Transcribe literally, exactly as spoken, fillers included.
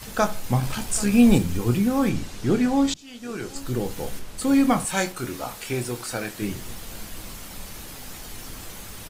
がまた次により良いより美味しい料理を作ろうと、そういうまあサイクルが継続されている。